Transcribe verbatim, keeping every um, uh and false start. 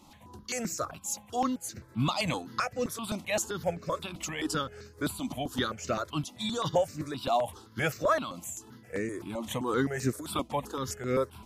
Insights und Meinung. Ab und zu sind Gäste vom Content Creator bis zum Profi am Start und ihr hoffentlich auch. Wir freuen uns. Ey, ihr habt schon mal irgendwelche Fußball-Podcasts gehört?